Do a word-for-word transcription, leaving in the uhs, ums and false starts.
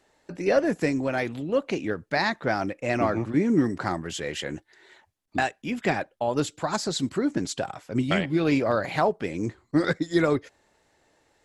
The other thing, when I look at your background and our mm-hmm. green room conversation, uh, you've got all this process improvement stuff. I mean, you right. really are helping, you know,